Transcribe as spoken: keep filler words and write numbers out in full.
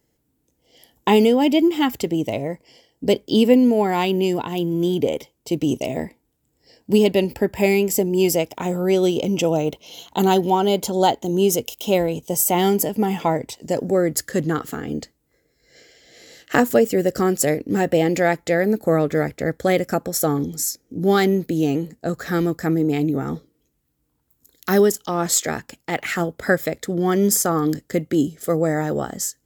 I knew I didn't have to be there, but even more, I knew I needed to be there. We had been preparing some music I really enjoyed, and I wanted to let the music carry the sounds of my heart that words could not find. Halfway through the concert, my band director and the choral director played a couple songs, one being O Come, O Come, Emmanuel. I was awestruck at how perfect one song could be for where I was.